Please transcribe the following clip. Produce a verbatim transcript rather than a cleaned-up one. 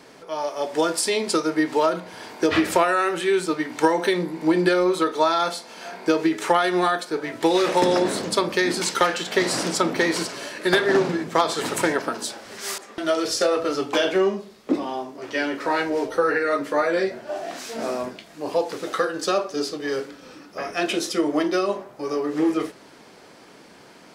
Uh, a blood scene, so there'll be blood. There'll be firearms used. There'll be broken windows or glass. There'll be pry marks. There'll be bullet holes in some cases, cartridge cases in some cases, and every room will be processed for fingerprints. Another setup is a bedroom. Um, again, a crime will occur here on Friday. Um, we'll hope to put curtains up. This will be an uh, entrance through a window, where they'll remove the